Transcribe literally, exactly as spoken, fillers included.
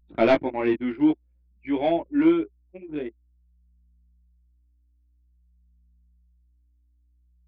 sera là pendant les deux jours durant le congrès.